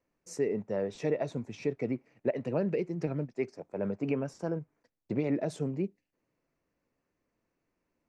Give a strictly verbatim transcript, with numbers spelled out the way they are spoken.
انت شاري اسهم في الشركه دي، لا انت كمان بقيت انت كمان بتكسب. فلما تيجي مثلا تبيع الاسهم دي،